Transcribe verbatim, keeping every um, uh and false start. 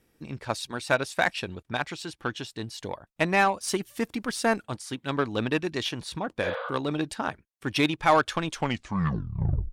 in customer satisfaction with mattresses purchased in-store. And now, save fifty percent on Sleep Number limited edition smart bed for a limited time. For J D Power twenty twenty-three